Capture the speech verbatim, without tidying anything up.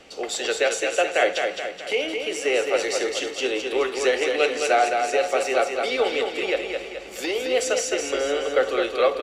ou seja, até às seis da tarde. Quem quiser fazer seu tipo de eleitor, quiser regularizar, quiser fazer a biometria, vem essa semana no cartão eleitoral.